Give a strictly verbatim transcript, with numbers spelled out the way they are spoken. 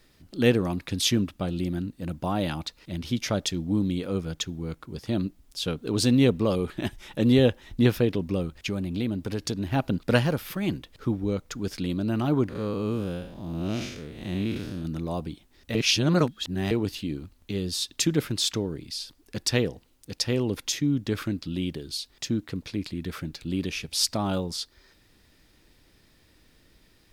later on consumed by Lehman in a buyout, and he tried to woo me over to work with him. So it was a near blow, a near near fatal blow, joining Lehman, but it didn't happen. But I had a friend who worked with Lehman, and I would go in the lobby. A now with you is two different stories, a tale, a tale of two different leaders, two completely different leadership styles.